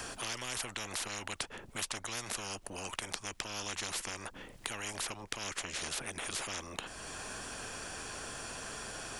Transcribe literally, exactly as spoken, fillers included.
I might have done so, but Mister Glenthorpe walked into the parlour just then, carrying some partridges in his hand.